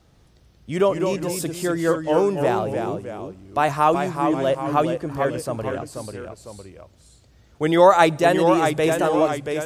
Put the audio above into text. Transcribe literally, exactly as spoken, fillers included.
You don't, you don't need, need to secure, to secure your, your own value, value by how by you how, relate, how, how you compare to somebody else. Somebody else. When your identity when your is based on what's based